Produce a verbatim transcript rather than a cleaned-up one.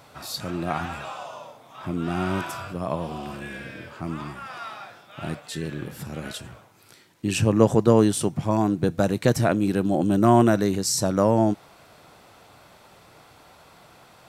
صل على محمد و آل محمد عجل فرجه. انشاءالله خدای سبحان به برکت امیر مؤمنان علیه السلام